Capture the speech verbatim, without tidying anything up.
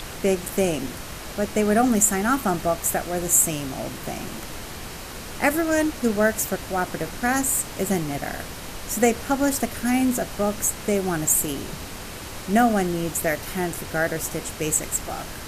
big thing, but they would only sign off on books that were the same old thing. Everyone who works for Cooperative Press is a knitter, so they publish the kinds of books they want to see. No one needs their tenth Garter Stitch Basics book.